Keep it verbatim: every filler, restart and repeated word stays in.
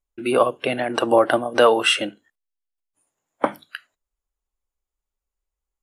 be obtained at the bottom of the ocean.